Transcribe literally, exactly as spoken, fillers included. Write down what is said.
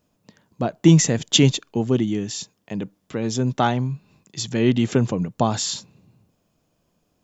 But things have changed over the years, and the present time is very different from the past.